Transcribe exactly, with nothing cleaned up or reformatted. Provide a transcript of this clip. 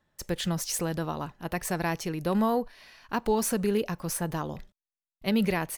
Bezpečnosť sledovala a tak sa vrátili domov a pôsobili ako sa dalo. Emigrácia